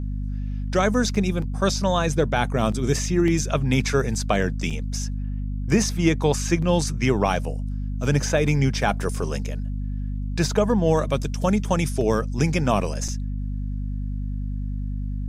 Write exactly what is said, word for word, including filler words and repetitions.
Drivers can even personalize their backgrounds with a series of nature-inspired themes. This vehicle signals the arrival of an exciting new chapter for Lincoln. Discover more about the twenty twenty-four Lincoln Nautilus